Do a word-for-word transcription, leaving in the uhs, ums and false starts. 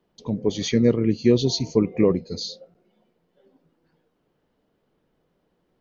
Composiciones religiosas y folclóricas.